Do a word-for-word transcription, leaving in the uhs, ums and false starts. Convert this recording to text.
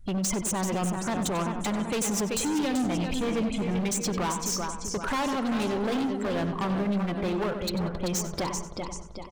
Knocks had sounded on the front door, and the faces of two young men peered into the misty glass, the crowd having made a lane for them on learning that they worked in the place of death.